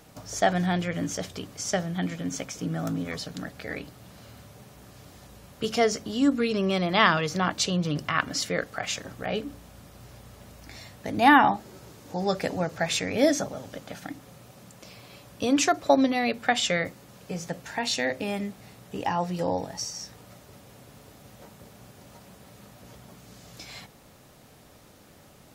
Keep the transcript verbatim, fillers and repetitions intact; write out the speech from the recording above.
seven hundred sixty millimeters of mercury. Because you breathing in and out is not changing atmospheric pressure, right? But now we'll look at where pressure is a little bit different. Intrapulmonary pressure is the pressure in the alveolus.